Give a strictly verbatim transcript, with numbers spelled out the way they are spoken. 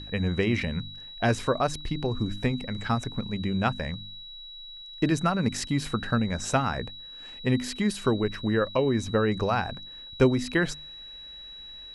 an evasion, as for us people who think and consequently do nothing, it is not an excuse for turning aside, an excuse for which we are always very glad, though we scarce